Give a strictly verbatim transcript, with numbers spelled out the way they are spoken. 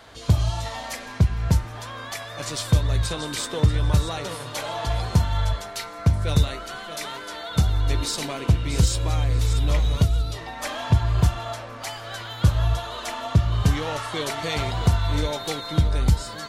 I just felt like telling the story of my life. I felt like maybe somebody could be inspired, you know? We all feel pain. We all go through things.